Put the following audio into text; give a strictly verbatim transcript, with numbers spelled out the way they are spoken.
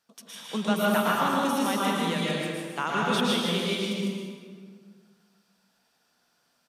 Und was davon uns heute wird, darüber spreche ich